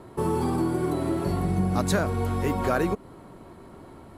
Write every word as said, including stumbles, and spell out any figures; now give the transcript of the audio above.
আচ্ছা এই গাড়ি